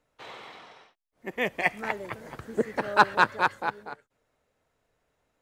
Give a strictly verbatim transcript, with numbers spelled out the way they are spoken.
Vale, sí, sí, claro,